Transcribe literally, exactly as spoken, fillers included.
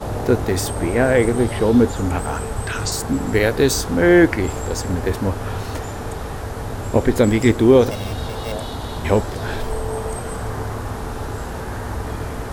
Das wäre eigentlich schon mal zum Herantasten, wäre das möglich, dass ich mir das mal, ob ich dann wirklich tue. Ich habe